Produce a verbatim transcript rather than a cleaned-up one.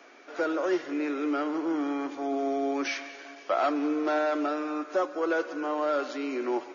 كالعهن المنفوش فأما من ثقلت موازينه